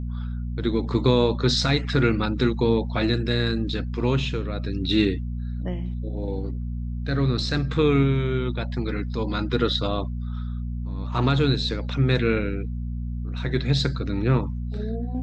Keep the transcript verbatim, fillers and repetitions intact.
그리고 그거, 그 사이트를 만들고 관련된 이제 브로셔라든지, 네. 뭐, 때로는 샘플 같은 거를 또 만들어서, 어, 아마존에서 제가 판매를 하기도 했었거든요. 오.